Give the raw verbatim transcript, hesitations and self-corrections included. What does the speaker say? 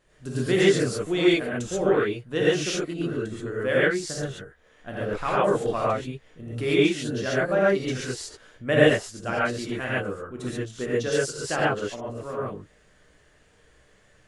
The divisions of Whig and Tory then shook England to her very centre, and a powerful party, engaged in the Jacobite interest, menaced the dynasty of Hanover, which had been just established on the throne.